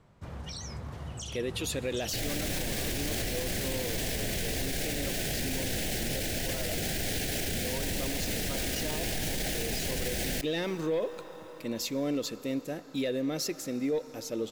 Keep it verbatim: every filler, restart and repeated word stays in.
que de hecho se relaciona con algunos de otros de un género que hicimos en la primera temporada. Y hoy vamos a enfatizar eh, sobre el glam rock que nació en los setenta y además se extendió hasta los